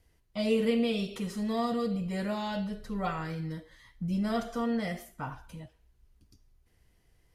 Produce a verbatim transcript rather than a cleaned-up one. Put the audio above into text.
È il remake sonoro di The Road to Ruin di Norton F. Parker.